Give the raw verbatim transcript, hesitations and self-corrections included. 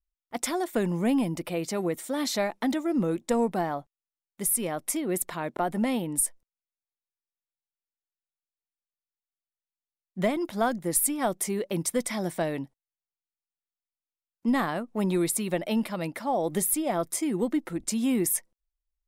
a telephone ring indicator with flasher and a remote doorbell. The C L two is powered by the mains. Then plug the C L two into the telephone. Now, when you receive an incoming call, the C L two will be put to use.